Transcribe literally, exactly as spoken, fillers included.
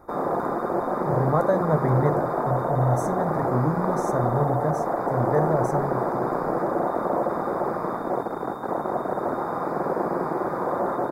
Remata en una peineta con hornacina entre columnas salomónicas que alberga la sala nocturna.